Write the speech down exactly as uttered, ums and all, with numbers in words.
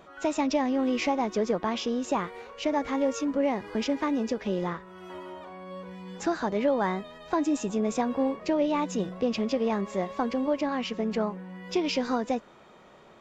再像这样用力摔打九九八十一下，摔到他六亲不认，浑身发黏就可以了。搓好的肉丸放进洗净的香菇，周围压紧，变成这个样子，放中锅蒸二十分钟。这个时候再